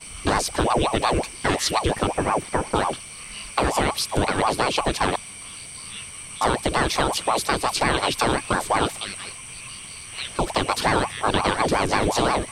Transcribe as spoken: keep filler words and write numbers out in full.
Das wird mir benannt als Videokomponent. Er selbst wurde über solche Beteiligung. Sollte Deutschlands größter Sozialrechtler auf Wifi. Auch der Betrag wurde er Anteil sein sollen.